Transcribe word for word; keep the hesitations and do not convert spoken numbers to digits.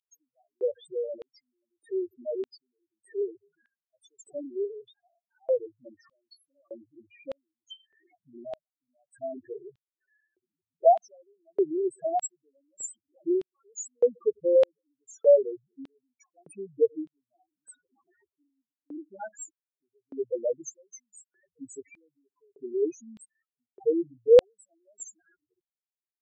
Yesterday, eighteen ninety-two, from eighteen eighty-two, that's just ten years, how it has been transformed and changed in that, in that time period. That's why we remember years after doing this, we personally prepared and decided more than twenty different designs. We tax, we did the legislations, we secured the appropriations, we paid the bills on this,